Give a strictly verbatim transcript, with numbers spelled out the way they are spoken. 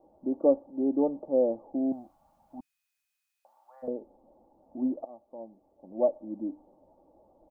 because they don't care who, who where we are from and what we did.